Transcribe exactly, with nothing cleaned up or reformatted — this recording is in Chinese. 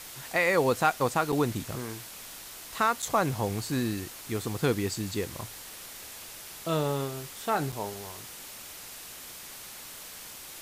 哎、欸、哎，我插我插个问题啊，嗯，他窜红是有什么特别事件吗？呃，窜红哦，